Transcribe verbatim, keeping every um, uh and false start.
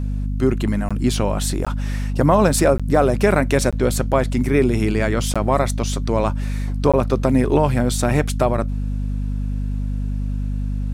pyrkiminen on iso asia. Ja mä olen siellä jälleen kerran kesätyössä, paiskin grillihiiliä jossain varastossa tuolla, tuolla tota niin, Lohjan jossain Hepstavarat